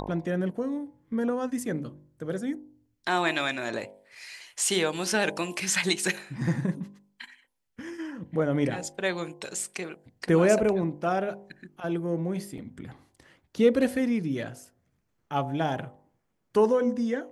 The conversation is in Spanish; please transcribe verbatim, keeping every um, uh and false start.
plantear en el juego, me lo vas diciendo. ¿Te parece bien? Ah, bueno, bueno, dale. Sí, vamos a ver con qué salís. Bueno, Las mira, preguntas que, que te me voy vas a a preguntar. preguntar algo muy simple. ¿Qué preferirías? ¿Hablar todo el día